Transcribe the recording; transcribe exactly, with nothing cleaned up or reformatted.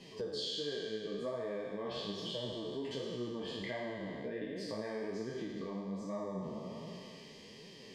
Te trzy rodzaje właśnie sprzętu wówczas były nośnikami tej wspaniałej rozrywki, którą nazywano